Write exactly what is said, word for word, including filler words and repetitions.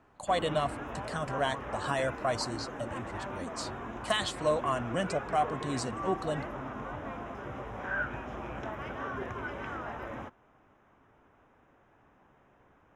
quite enough to counteract the higher prices and interest rates. Cash flow on rental properties in Oakland